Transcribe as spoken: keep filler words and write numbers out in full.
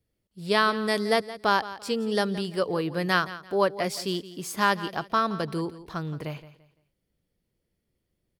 ꯌꯥꯝꯅ ꯂꯠꯄ ꯆꯤꯡ ꯂꯝꯕꯤꯒ ꯑꯣꯏꯕꯅ ꯄꯣꯠ ꯑꯁꯤ ꯏꯁꯥꯒꯤ ꯑꯄꯥꯝꯕꯗꯨ ꯐꯪꯗ꯭ꯔꯦ꯫